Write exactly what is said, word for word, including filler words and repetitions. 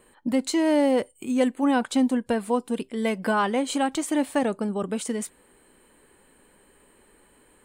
De ce el pune accentul pe voturi legale și la ce se referă când vorbește despre